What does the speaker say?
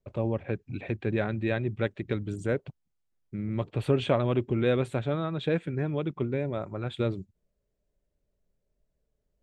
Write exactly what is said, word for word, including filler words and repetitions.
اطور حت... الحته دي عندي يعني براكتيكال بالذات. ما اقتصرش على مواد الكليه بس، عشان انا شايف ان هي مواد الكليه ما ملهاش لازمه.